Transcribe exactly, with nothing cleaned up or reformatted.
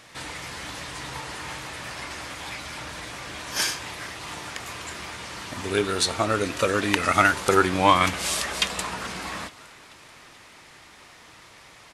I believe there's one hundred thirty or one hundred thirty-one.